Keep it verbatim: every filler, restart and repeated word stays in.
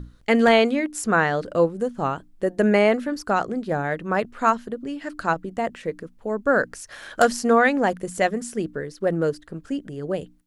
And Lanyard smiled over the thought that the man from Scotland Yard might profitably have copied that trick of poor Burke's, of snoring like the Seven Sleepers when most completely awake.